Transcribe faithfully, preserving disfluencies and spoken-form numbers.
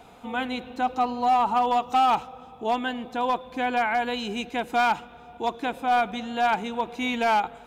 من اتقى الله وقاه ومن توكل عليه كفاه وكفى بالله وكيلا.